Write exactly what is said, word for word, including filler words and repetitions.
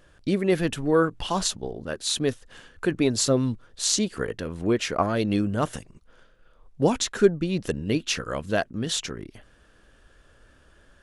even if it were possible that Smith could be in some secret of which I knew nothing. What could be the nature of that mystery?